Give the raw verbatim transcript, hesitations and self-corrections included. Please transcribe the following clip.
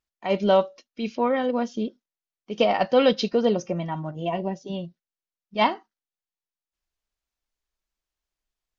I've loved before, algo así. De que a todos los chicos de los que me enamoré, algo así. ¿Ya?